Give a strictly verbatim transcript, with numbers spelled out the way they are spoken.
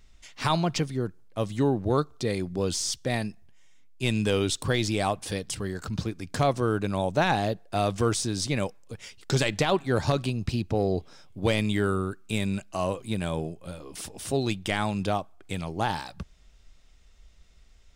How much of your of your workday was spent in those crazy outfits where you're completely covered and all that, uh, versus, you know, because I doubt you're hugging people when you're in a, you know, uh, f fully gowned up in a lab.